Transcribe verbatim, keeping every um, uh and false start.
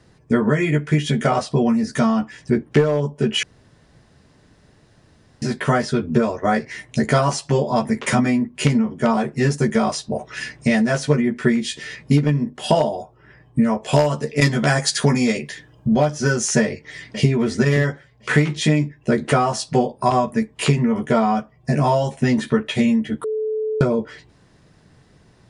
They're ready to preach the gospel when he's gone, to build the church Jesus Christ would build, right? The gospel of the coming kingdom of God is the gospel. And that's what he preached. Even Paul, you know, Paul at the end of Acts twenty-eight, what does it say? He was there preaching the gospel of the kingdom of God and all things pertaining to Christ. So